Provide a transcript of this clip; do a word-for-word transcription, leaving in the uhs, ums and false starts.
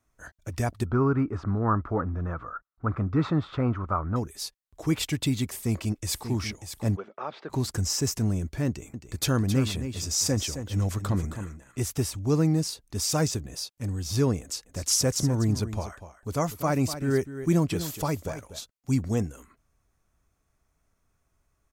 Adaptability is more important than ever. When conditions change without notice, quick strategic thinking is crucial. And with obstacles consistently impending, determination is essential in overcoming them. It's this willingness, decisiveness, and resilience that sets Marines apart. With our fighting spirit, we don't just fight battles, we win them.